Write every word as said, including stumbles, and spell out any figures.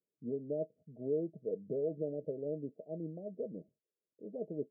your next group that builds on what they learned before. I mean, my goodness, there's like a